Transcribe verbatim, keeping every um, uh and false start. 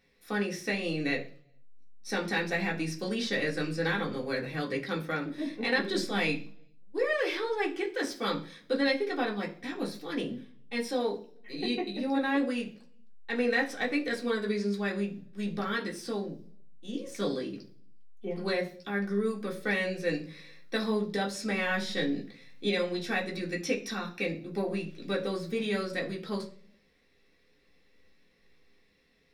funny saying that sometimes I have these Felicia-isms and I don't know where the hell they come from. And I'm just like, where the hell did I get this from? But then I think about it, I'm like, that was funny. And so you, you and I, we, I mean, that's, I think that's one of the reasons why we, we bonded so easily yeah. with our group of friends and the whole Dub Smash. And, you know, we tried to do the TikTok and, but we, but those videos that we post